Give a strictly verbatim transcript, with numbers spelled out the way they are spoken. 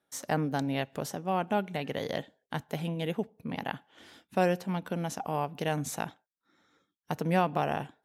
ända ner på så här vardagliga grejer. Att det hänger ihop med det. Förut har man kunnat så avgränsa att om jag bara